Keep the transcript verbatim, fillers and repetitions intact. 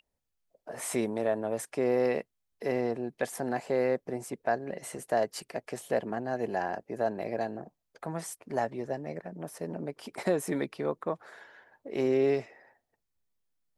Sí, mira, ¿no ves que el personaje principal es esta chica que es la hermana de la viuda negra, ¿no? ¿Cómo es la viuda negra? No sé, no me equi- si me equivoco. Eh,